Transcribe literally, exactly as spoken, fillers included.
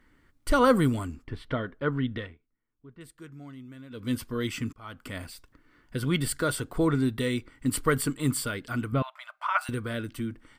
Tell everyone to start every day with this Good Morning Minute of Inspiration podcast, as we discuss a quote of the day and spread some insight on developing a positive attitude